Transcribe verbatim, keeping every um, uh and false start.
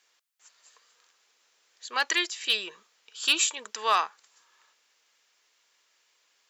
смотреть фильм хищник два